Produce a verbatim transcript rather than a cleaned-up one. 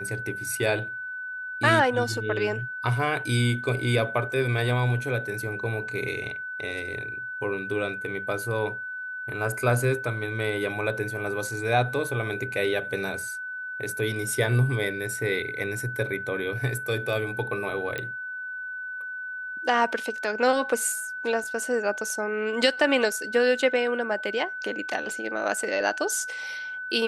artificial. Y, Ay, no, súper y- bien. ajá, y, co- y aparte me ha llamado mucho la atención como que eh, por, durante mi paso en las clases también me llamó la atención las bases de datos, solamente que ahí apenas estoy iniciándome en ese, en ese territorio, estoy todavía un poco nuevo ahí. Ah, perfecto. No, pues las bases de datos son. Yo también, os- yo llevé una materia que literal se llama base de datos